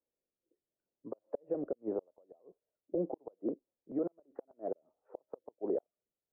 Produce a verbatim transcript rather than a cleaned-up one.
Vesteix amb camisa de coll alt, un corbatí i una americana negra, força peculiar.